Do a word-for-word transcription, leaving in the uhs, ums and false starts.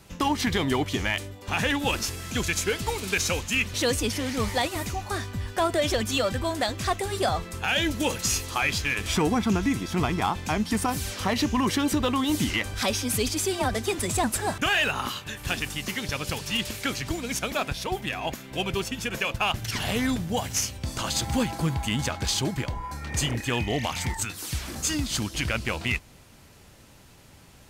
都是这么有品位。iWatch 又是全功能的手机，手写输入、蓝牙通话，高端手机有的功能它都有。iWatch 还是手腕上的立体声蓝牙 M P 三， 还是不露声色的录音笔，还是随时炫耀的电子相册。对了，它是体积更小的手机，更是功能强大的手表，我们都亲切的叫它 iWatch。它是外观典雅的手表，精雕罗马数字，金属质感表面。